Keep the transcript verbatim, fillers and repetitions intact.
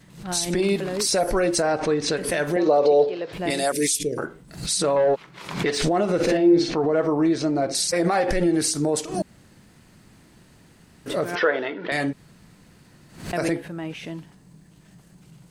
Uh, Speed separates athletes at every level in every sport. So it's one of the things, for whatever reason, that's, in my opinion, is the most of training. And I think information.